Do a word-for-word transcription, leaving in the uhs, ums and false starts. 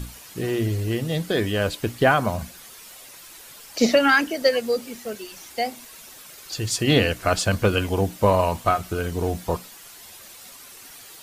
E, e niente, vi aspettiamo. Ci sono anche delle voci soliste. Sì, sì, e fa sempre del gruppo, parte del gruppo.